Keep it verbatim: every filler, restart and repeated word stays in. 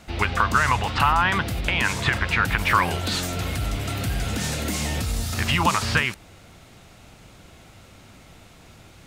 with programmable time and temperature controls. If you want to save